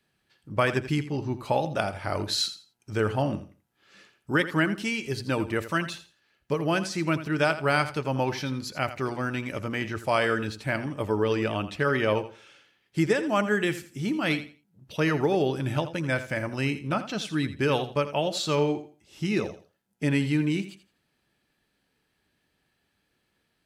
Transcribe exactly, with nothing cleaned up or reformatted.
by the people who called that house their home. Rick Remke is no different, but once he went through that raft of emotions after learning of a major fire in his town of Orillia, Ontario, he then wondered if he might play a role in helping that family not just rebuild, but also heal in a unique